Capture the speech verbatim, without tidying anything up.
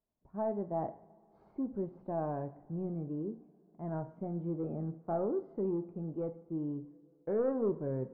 part of that superstar community, and I'll send you the info so you can get the early bird